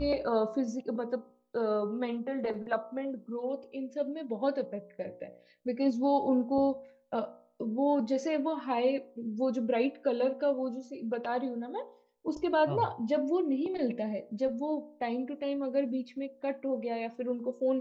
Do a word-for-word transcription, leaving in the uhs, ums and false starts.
के फिजिक मतलब mental development, growth, इन सब में बहुत इफेक्ट करता है। बिकॉज वो उनको uh, वो जैसे वो हाई वो जो ब्राइट कलर का वो जो बता रही हूँ ना मैं, उसके बाद हाँ ना जब वो नहीं मिलता है, जब वो टाइम टू टाइम अगर बीच में कट हो गया या फिर उनको फोन